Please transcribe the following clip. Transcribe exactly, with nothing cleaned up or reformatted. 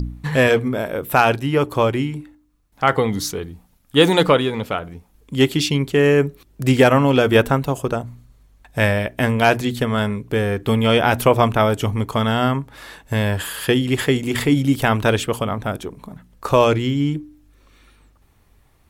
فردی یا کاری؟ هر کدوم دوست داری. یه دونه کاری یه دونه فردی. یکیش این که دیگران اولویتن تا خودم. انقدری که من به دنیای اطرافم توجه میکنم خیلی خیلی خیلی کمترش به خودم توجه میکنم. کاری